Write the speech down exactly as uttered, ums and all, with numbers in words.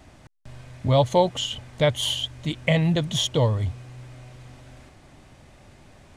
Well, folks, that's the end of the story.